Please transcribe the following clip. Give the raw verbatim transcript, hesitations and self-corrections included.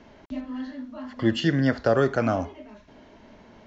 включи мне второй канал